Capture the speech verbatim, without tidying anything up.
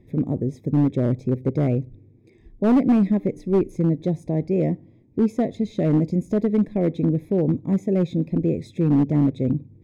from others for the majority of the day. While it may have its roots in a just idea, research has shown that instead of encouraging reform, isolation can be extremely damaging.